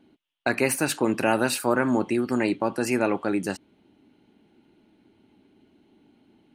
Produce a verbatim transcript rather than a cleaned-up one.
Aquestes contrades foren motiu d'una hipòtesi de localització.